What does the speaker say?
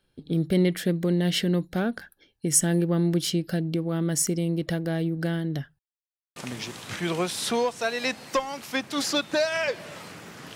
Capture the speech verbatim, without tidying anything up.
Impenetrable National Park esangibwa mu bukiikaddyo bw'amaserengeta ga Uganda. Mais j'ai plus de ressources, allez les tanks, fais tout sauter!